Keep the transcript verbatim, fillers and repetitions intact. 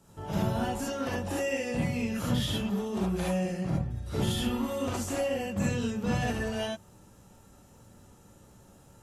आज मैं तेरी खुशबू है, खुशबू से दिल बहला।